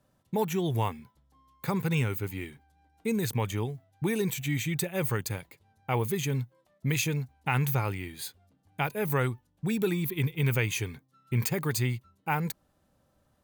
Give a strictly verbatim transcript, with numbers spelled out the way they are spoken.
Module one. Company Overview. In this module, we'll introduce you to Evrotek, our vision, mission, and values. At Evro, we believe in innovation, integrity, and